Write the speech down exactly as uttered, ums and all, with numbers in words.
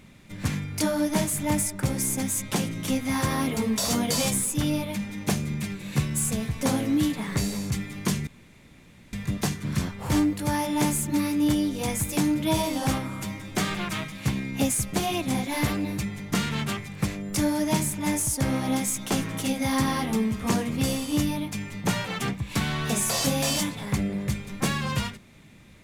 Todas las cosas que quedaron por decir se dormirán junto a las manillas de un reloj. Esperarán todas las horas que quedaron por vivir. Esperarán.